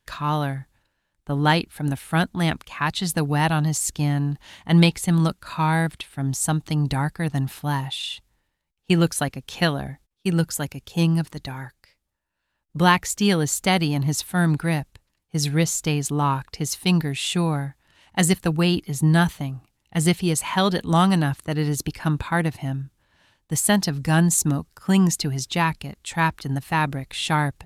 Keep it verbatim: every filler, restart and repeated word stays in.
collar. The light from the front lamp catches the wet on his skin and makes him look carved from something darker than flesh. He looks like a killer. He looks like a king of the dark. Black steel is steady in his firm grip. His wrist stays locked, his fingers sure, as if the weight is nothing, as if he has held it long enough that it has become part of him. The scent of gun smoke clings to his jacket, trapped in the fabric, sharp